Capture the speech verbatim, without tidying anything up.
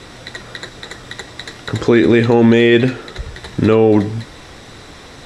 Completely homemade, no